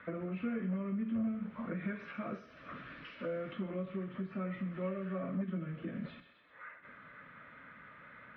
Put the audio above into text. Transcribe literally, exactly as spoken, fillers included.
باشه اینا رو میدونن، حفظ هست، تورات رو توی سرشون داره و میدونن که یعنی چی.